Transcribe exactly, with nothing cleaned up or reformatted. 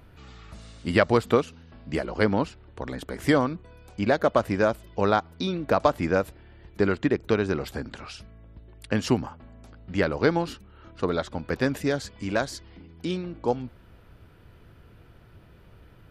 Y ya puestos, dialoguemos por la inspección y la capacidad o la incapacidad de los directores de los centros. En suma, dialoguemos sobre las competencias y las incompetencias